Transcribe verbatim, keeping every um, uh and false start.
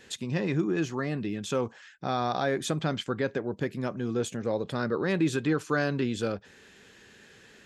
asking, hey, who is Randy? And so uh, I sometimes forget that we're picking up new listeners all the time, but Randy's a dear friend. He's a